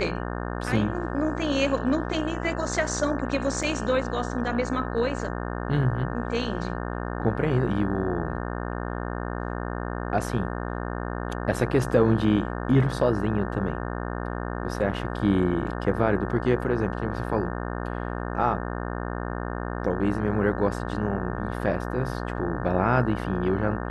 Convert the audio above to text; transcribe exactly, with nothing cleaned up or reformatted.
dele. Sim. Aí não, não tem erro, não tem nem negociação, porque vocês dois gostam da mesma coisa. Uhum. Entende? Compreendo. E o... Assim, essa questão de ir sozinho também, você acha que, que é válido? Porque, por exemplo, como você falou, ah, talvez minha mulher goste de ir em festas, tipo, balada, enfim, eu já